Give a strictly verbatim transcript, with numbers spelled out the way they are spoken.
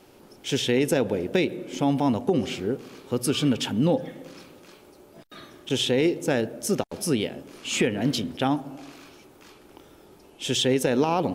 是谁在违背双方的共识和自身的承诺？是谁在自导自演、渲染紧张？是谁在拉拢